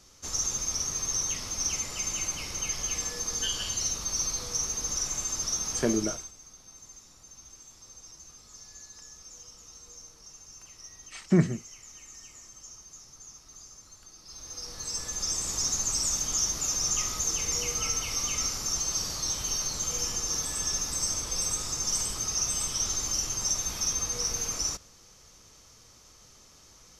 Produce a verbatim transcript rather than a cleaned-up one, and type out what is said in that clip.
Celular.